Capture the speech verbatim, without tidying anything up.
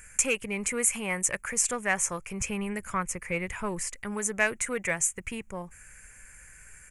taken into his hands a crystal vessel containing the consecrated host, and was about to address the people.